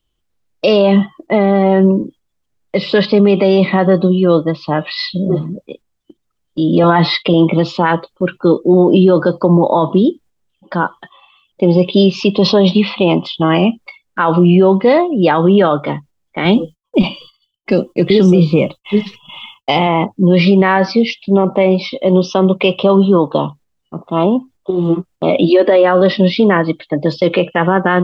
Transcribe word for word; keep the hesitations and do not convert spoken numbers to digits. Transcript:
É, hum, as pessoas têm uma ideia errada do yoga, sabes? E eu acho que é engraçado porque o yoga como hobby, cá, temos aqui situações diferentes, não é? Há o yoga e há o yoga, ok? Que eu, eu costumo dizer. Uh, nos ginásios tu não tens a noção do que é que é o yoga, ok? Uhum. Uh, e eu dei aulas no ginásio, portanto eu sei o que é que estava a dar